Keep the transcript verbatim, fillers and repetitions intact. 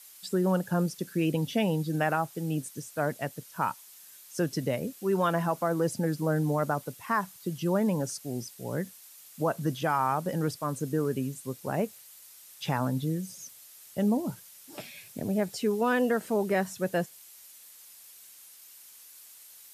especially when it comes to creating change, and that often needs to start at the top. So today, we want to help our listeners learn more about the path to joining a schools board, what the job and responsibilities look like, challenges, and more. And we have two wonderful guests with us.